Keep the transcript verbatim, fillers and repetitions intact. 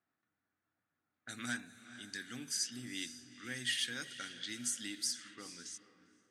A man in a long sleeved gray shirt and jeans leaps from a